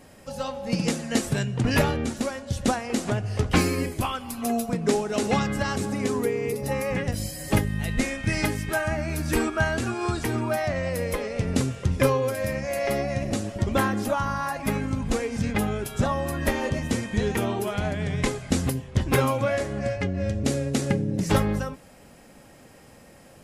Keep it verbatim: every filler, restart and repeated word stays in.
Of the innocent blood-drenched pavement, keep on moving though the water still raging. And in this place you may lose your way, your way. You might drive you crazy, but don't let it slip you no way, no way. Sometimes